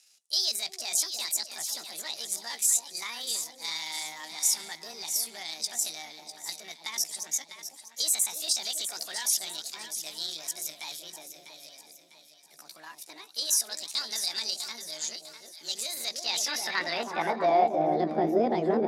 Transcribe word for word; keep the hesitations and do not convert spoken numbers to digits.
Et il y a des applications qui en tirent profit. On peut jouer à Xbox Live euh, en version mobile là-dessus. Euh, je pense que c'est le, le Ultimate Pass, quelque chose comme ça. Et ça s'affiche avec les contrôleurs sur un écran qui devient l'espèce de pavé de, de, de, de contrôleur, finalement. Et sur l'autre écran, on a vraiment l'écran de jeu. Il existe des applications sur Android qui permettent de euh, reproduire, par exemple,